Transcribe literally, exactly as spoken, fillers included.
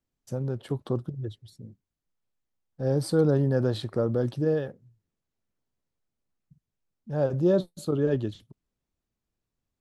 Sen de çok torpil geçmişsin. E, söyle yine de şıklar. Belki de he, diğer soruya geç.